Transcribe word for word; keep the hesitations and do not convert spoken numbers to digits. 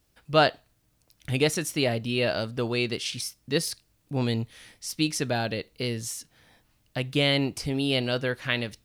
But I guess it's the idea of the way that she, this woman speaks about it is, again, to me, another kind of